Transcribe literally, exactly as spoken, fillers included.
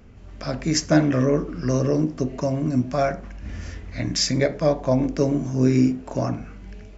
Pakistan Road Lorong Tukang Empat and Singapore Kwangtung Hui Kuan